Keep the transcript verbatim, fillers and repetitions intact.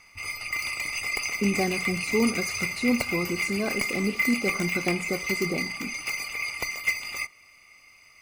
In seiner Funktion als Fraktionsvorsitzender ist er Mitglied der Konferenz der Präsidenten.